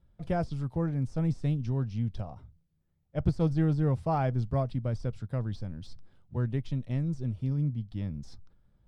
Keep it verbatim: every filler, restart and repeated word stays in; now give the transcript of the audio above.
Podcast is recorded in sunny Saint George, Utah. Episode zero zero five is brought to you by Steps Recovery Centers, where addiction ends and healing begins.